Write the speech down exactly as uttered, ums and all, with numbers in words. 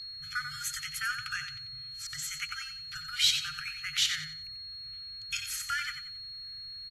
for most of its output, specifically Fukushima Prefecture. In spite of